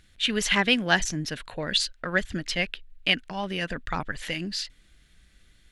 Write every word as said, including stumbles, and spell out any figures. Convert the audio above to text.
She was having lessons, of course, arithmetic, and all the other proper things.